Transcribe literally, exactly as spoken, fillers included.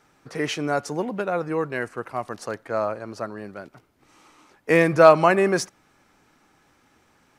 presentation that's a little bit out of the ordinary for a conference like uh, Amazon reInvent. And uh, my name is